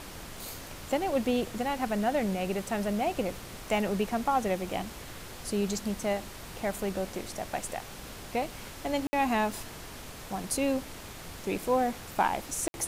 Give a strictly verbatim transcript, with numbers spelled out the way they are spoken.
then it would be, then I'd have another negative times a negative. Then it would become positive again. So you just need to carefully go through step by step. Okay? And then here I have one, two, three, four, five, six